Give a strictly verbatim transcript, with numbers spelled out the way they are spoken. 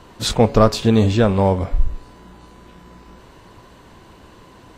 dos contratos de energia nova.